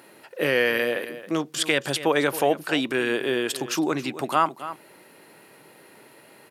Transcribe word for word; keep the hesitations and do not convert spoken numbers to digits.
Øh, nu skal jeg passe på ikke at foregribe øh, strukturen i dit program.